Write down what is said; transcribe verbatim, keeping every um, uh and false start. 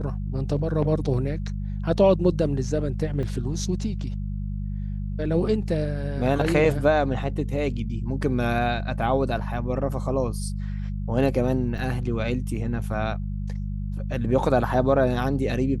ما انت بره برضه هناك هتقعد مدة من الزمن تعمل فلوس وتيجي. فلو انت ما انا خايف هي بقى من حتة هاجي دي، ممكن ما اتعود على الحياة بره فخلاص. وانا كمان اهلي وعيلتي هنا، ف اللي بياخد على الحياة بره، يعني عندي قريبي